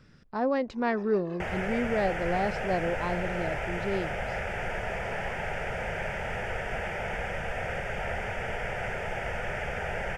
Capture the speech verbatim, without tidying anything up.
I went to my room and reread the last letter I had had from James.